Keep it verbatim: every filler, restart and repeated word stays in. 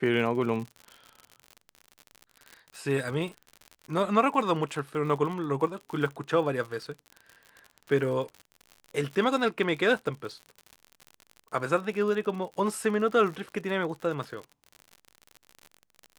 Fibroinoculum. Sí, a mí no, no recuerdo mucho el Fibroinoculum, lo recuerdo que lo he escuchado varias veces. Pero el tema con el que me quedo es Tempest. A pesar de que dure como once minutos, el riff que tiene me gusta demasiado.